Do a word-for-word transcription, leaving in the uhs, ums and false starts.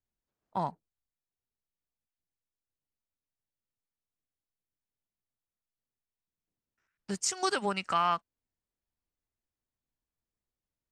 어, 내 친구들 보니까